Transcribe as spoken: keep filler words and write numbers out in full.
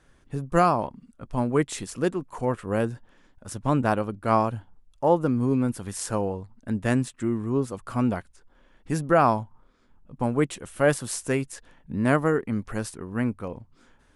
His brow, upon which his little court read, as upon that of a god, all the movements of his soul, and thence drew rules of conduct. His brow, upon which affairs of state never impressed a wrinkle,